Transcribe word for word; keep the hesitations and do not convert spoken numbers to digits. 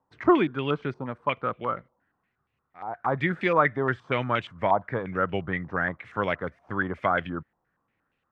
It's truly delicious in a fucked up way. I, I do feel like there was so much vodka and Red Bull being drank for like a three to five year.